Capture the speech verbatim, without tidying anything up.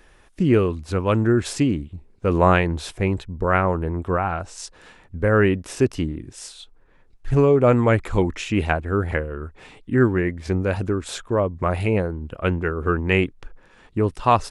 Fields of undersea, the lines faint brown in grass, buried cities. Pillowed on my coat she had her hair, earwigs in the heather scrub my hand under her nape. You'll toss